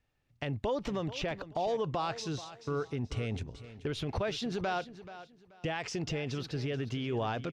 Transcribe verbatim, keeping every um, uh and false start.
And both of them both check of them all, check the boxes all the boxes for intangibles. There were some questions about Dak's intangibles because he had the D U I, but